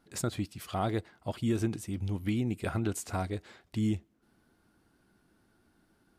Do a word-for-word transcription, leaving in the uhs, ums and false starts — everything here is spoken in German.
ist natürlich die Frage, auch hier sind es eben nur wenige Handelstage, die